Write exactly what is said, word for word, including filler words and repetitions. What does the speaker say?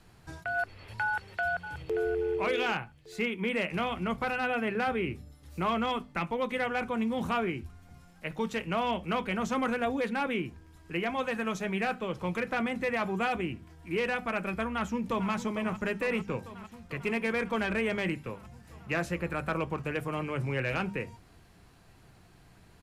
Oiga, sí, mire, no, no es para nada del Labi. No, no, tampoco quiero hablar con ningún Javi. Escuche, no, no, que no somos de la U S Navy. Le llamo desde los Emiratos, concretamente de Abu Dhabi. Y era para tratar un asunto más o menos pretérito, que tiene que ver con el rey emérito. Ya sé que tratarlo por teléfono no es muy elegante.